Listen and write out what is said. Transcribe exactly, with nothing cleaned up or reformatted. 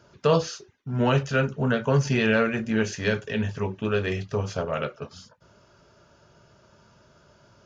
Todos muestran una considerable diversidad en la estructura de estos aparatos.